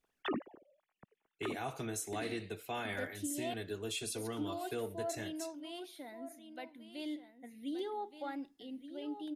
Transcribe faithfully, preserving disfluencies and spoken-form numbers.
The alchemist lighted the fire, the and soon a delicious aroma filled the tent. Innovations, but will reopen in twenty